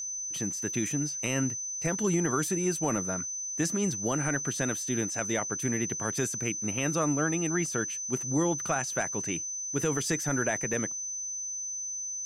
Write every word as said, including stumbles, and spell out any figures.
institutions, and Temple University is one of them. This means one hundred percent of students have the opportunity to participate in hands-on learning and research with world-class faculty. With over six hundred academic